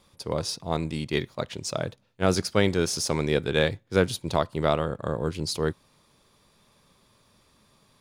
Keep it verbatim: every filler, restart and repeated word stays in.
to us on the data collection side. And I was explaining to this to someone the other day because I've just been talking about our, our origin story.